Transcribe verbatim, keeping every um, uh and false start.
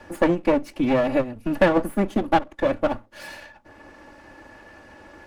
सही कैच किया है, मैं उसी की बात कर रहा हूँ।